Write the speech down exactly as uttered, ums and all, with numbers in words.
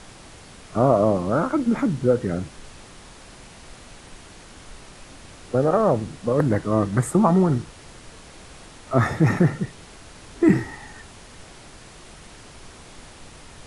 اه اه اخد لحد دلوقتي يعني. ما انا اه بقول لك اه بس هو عموما.